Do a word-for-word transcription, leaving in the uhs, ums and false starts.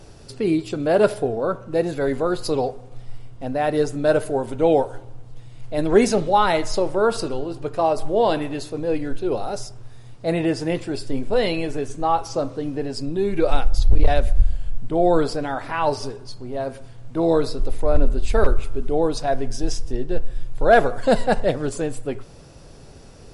speech a metaphor that is very versatile, and that is the metaphor of a door. And the reason why it's so versatile is because, one, it is familiar to us, and it is an interesting thing, is it's not something that is new to us. We have doors in our houses. We have doors at the front of the church, but doors have existed forever, ever since the